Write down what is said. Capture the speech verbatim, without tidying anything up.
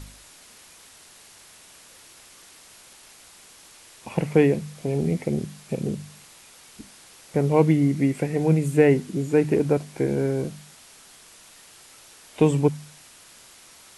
حرفيا فاهمني. كان يعني كان هو بي بيفهموني ازاي ازاي تقدر ت- تظبط